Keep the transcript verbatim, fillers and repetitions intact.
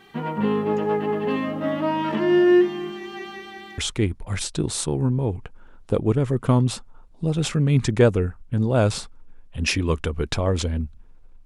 Escape are still so remote that whatever comes, let us remain together unless—" and she looked up at Tarzan,